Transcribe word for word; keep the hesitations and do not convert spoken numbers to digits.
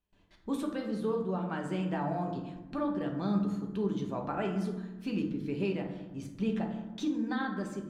O supervisor do armazém da O N G Programando o Futuro de Valparaíso, Felipe Ferreira, explica que nada se